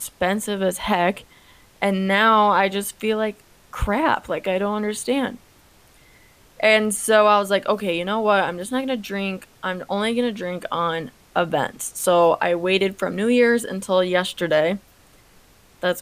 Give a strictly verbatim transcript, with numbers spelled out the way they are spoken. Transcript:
expensive as heck. And now I just feel like crap. Like, I don't understand. And so I was like, okay, you know what? I'm just not going to drink. I'm only going to drink on events. So I waited from New Year's until yesterday. That's